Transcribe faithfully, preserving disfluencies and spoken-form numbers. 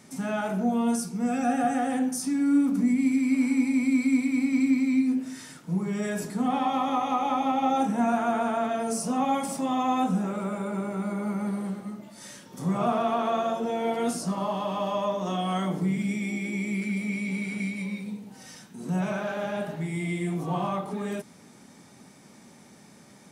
that was meant to be, with God as our Father, brothers all are we. Let me walk with